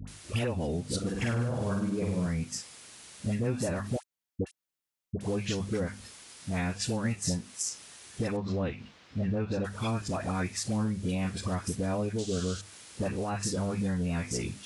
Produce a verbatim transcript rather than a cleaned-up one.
handholds of the terminal or medium range, and those that are glacial drift, as, for instance, Devil's Lake, and those that are caused by ice forming dams across the valley of a river that lasted only during the Ice Age.